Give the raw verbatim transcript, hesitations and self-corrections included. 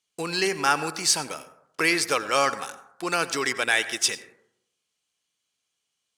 उनले मामुतीसँग प्रेज द लर्डमा पुनः जोडी बनाएकी छिन्।